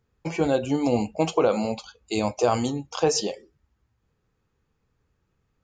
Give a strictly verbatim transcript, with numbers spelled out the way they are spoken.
Championnat du monde contre-la-montre et en termine treizième.